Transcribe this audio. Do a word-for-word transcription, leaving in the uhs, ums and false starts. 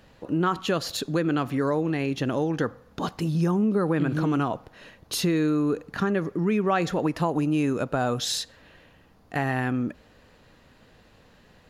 not just women of your own age and older, but the younger women mm-hmm. coming up, to kind of rewrite what we thought we knew about um,